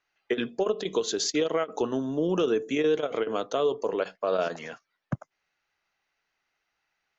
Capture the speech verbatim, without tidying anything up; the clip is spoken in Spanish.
El pórtico se cierra con un muro de piedra rematado por la espadaña.